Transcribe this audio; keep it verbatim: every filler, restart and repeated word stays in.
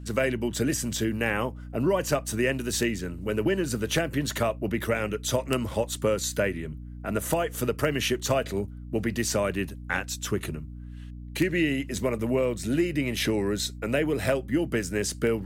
It's available to listen to now and right up to the end of the season, when the winners of the Champions Cup will be crowned at Tottenham Hotspur Stadium and the fight for the Premiership title will be decided at Twickenham. Q B E is one of the world's leading insurers and they will help your business build